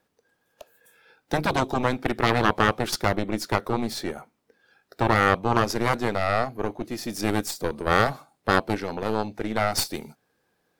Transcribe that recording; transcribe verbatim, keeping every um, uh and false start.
Tento dokument pripravila pápežská biblická komisia, ktorá bola zriadená v roku tisícdeväťstodva pápežom Levom trinástym.